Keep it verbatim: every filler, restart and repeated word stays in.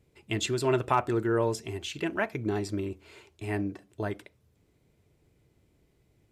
And she was one of the popular girls, and she didn't recognize me. And like,